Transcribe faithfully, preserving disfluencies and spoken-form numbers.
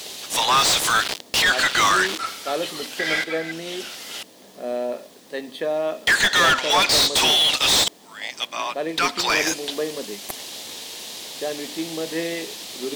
Philosopher Kierkegaard. Kierkegaard once told a story about Duckland.